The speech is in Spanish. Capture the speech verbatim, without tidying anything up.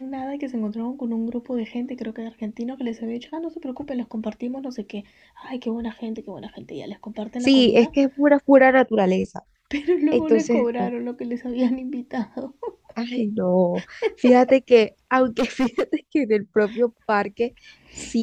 Nada, que se encontraron con un grupo de gente, creo que de argentinos, que les había dicho, ah, no se preocupen, les compartimos no sé qué. Ay, qué buena gente, qué buena gente, ya les comparten la Sí, es comida, que es pura, pura naturaleza. pero luego les Entonces, pues, cobraron lo que les habían invitado. ay, no. Fíjate que, aunque fíjate que en el propio parque sí